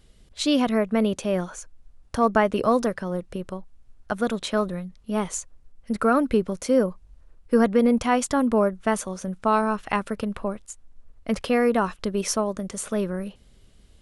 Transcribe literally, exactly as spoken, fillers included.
She had heard many tales, told by the older colored people, of little children, yes, and grown people too, who had been enticed on board vessels in far-off African ports and carried off to be sold into slavery.